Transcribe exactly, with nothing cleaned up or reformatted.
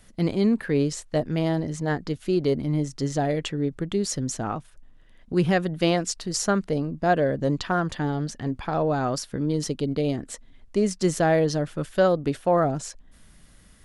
an increase that man is not defeated in his desire to reproduce himself. We have advanced to something better than tom-toms and powwows for music and dance. These desires are fulfilled before us.